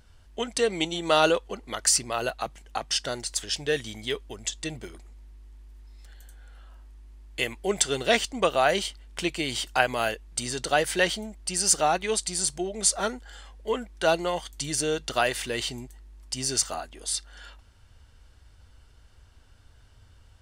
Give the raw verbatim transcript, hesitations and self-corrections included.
und der minimale und maximale Ab- Abstand zwischen der Linie und den Bögen. Im unteren rechten Bereich klicke ich einmal diese drei Flächen dieses Radius, dieses Bogens an und dann noch diese drei Flächen dieses Radius.